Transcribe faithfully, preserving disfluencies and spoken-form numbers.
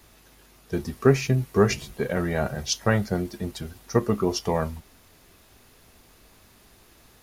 The depression brushed the area and strengthened into Tropical Storm.